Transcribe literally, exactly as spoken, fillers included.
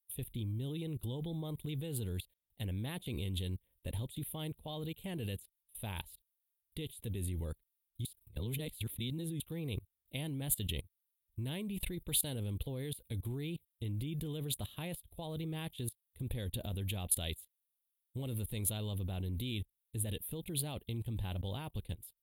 fifty million global monthly visitors, and a matching engine that helps you find quality candidates fast. Ditch the busy work. Use screening and messaging. ninety-three percent of employers agree Indeed delivers the highest quality matches compared to other job sites. One of the things I love about Indeed is that it filters out incompatible applicants.